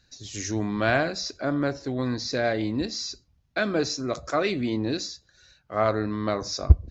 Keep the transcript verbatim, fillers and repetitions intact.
Tjumma-s ama s twensa-ines ama s leqrib-ines ɣer lmersa.